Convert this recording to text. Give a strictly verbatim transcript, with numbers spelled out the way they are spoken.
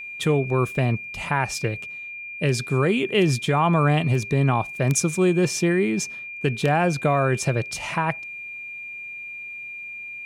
were fantastic. As great as Ja Morant has been offensively this series, the Jazz guards have attacked